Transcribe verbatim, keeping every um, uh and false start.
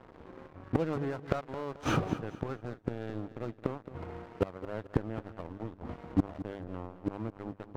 Buenos días, Carlos. Después de este introito, la verdad es que me ha gustado mucho. No sé, no, no me preguntes